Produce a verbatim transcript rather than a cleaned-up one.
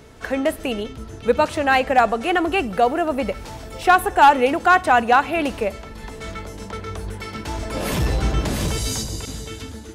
ಖಂಡಿಸ್ತೀನಿ. ವಿಪಕ್ಷ ನಾಯಕರ ಬಗ್ಗೆ ನಮಗೆ ಗೌರವವಿದೆ. ಶಾಸಕ ರೇಣುಕಾಚಾರ್ಯ ಹೇಳಿಕೆ.